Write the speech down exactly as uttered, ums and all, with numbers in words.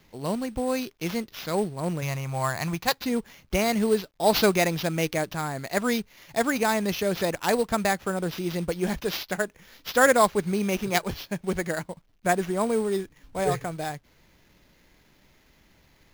Lonely Boy isn't so lonely anymore. And we cut to Dan, who is also getting some makeout time. Every every guy in the show said, I will come back for another season, but you have to start start it off with me making out with with a girl. That is the only way, way I'll come back.